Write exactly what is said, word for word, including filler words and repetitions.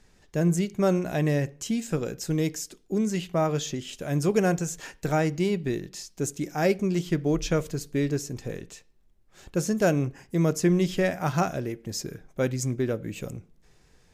dann sieht man eine tiefere, zunächst unsichtbare Schicht, ein sogenanntes drei D Bild, das die eigentliche Botschaft des Bildes enthält. Das sind dann immer ziemliche Aha-Erlebnisse bei diesen Bilderbüchern.